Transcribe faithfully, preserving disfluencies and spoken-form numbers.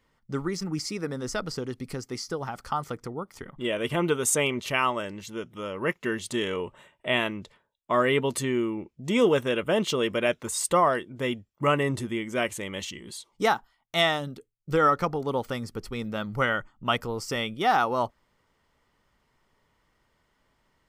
the reason we see them in this episode is because they still have conflict to work through. Yeah, they come to the same challenge that the Richters do and are able to deal with it eventually, but at the start, they run into the exact same issues. Yeah, and there are a couple little things between them where Michael is saying, yeah, well,